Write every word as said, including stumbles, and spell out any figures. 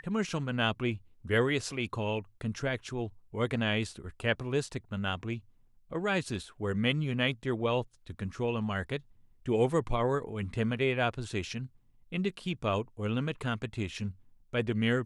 Commercial monopoly, variously called contractual, organized, or capitalistic monopoly, arises where men unite their wealth to control a market, to overpower or intimidate opposition, and to keep out or limit competition by the mere